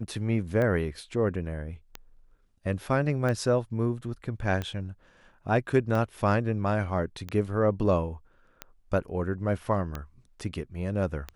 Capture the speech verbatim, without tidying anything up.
to me very extraordinary, and finding myself moved with compassion, I could not find in my heart to give her a blow, but ordered my farmer to get me another.